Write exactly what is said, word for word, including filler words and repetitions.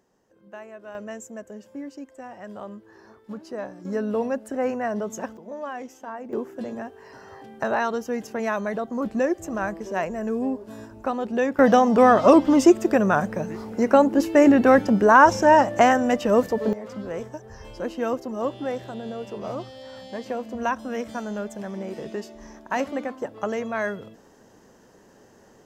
Wij hebben mensen met een respierziekte en dan moet je je longen trainen en dat is echt onwijs saai, die oefeningen. En wij hadden zoiets van, ja, maar dat moet leuk te maken zijn. En hoe kan het leuker dan door ook muziek te kunnen maken? Je kan het bespelen door te blazen en met je hoofd op en neer te bewegen. Dus als je je hoofd omhoog beweegt, gaan de noten omhoog. En als je hoofd omlaag beweegt, gaan de noten naar beneden. Dus eigenlijk heb je alleen maar